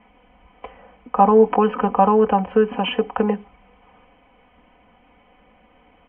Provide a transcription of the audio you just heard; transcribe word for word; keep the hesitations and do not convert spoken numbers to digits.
Корова, польская корова танцует с ошибками.